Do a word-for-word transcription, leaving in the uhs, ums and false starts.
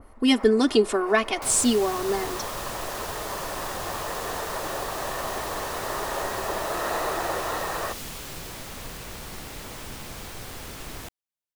We have been looking for a wreck at sea or on land.